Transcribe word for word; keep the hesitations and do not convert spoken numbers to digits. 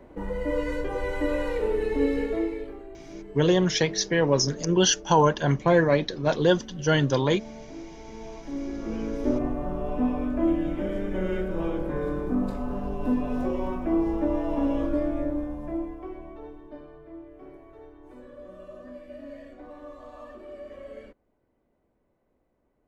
William Shakespeare was an English poet and playwright that lived during the late